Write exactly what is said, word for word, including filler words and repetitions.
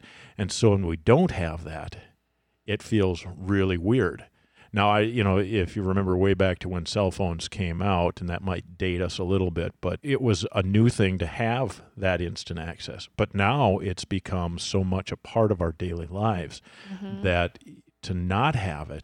And so when we don't have that, it feels really weird. Now, I, you know, if you remember way back to when cell phones came out, and that might date us a little bit, but it was a new thing to have that instant access. But now it's become so much a part of our daily lives mm-hmm. that to not have it